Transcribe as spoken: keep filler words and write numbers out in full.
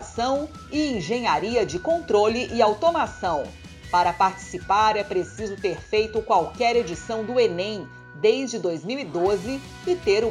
e engenharia de controle e automação. Para participar, é preciso ter feito qualquer edição do Enem desde dois mil e doze e ter o